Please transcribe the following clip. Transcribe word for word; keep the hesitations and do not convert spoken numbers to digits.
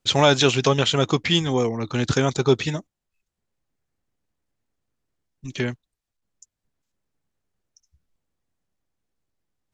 Ils sont là à dire je vais dormir chez ma copine. Ouais, on la connaît très bien ta copine. Ok.